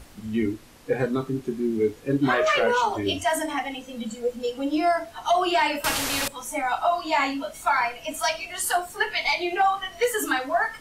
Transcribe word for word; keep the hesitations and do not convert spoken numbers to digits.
you. It had nothing to do with and my attraction oh, to you. It doesn't have anything to do with me. When you're, oh yeah, you're fucking beautiful, Sarah. Oh yeah, you look fine. It's like you're just so flippant and you know that this is my work.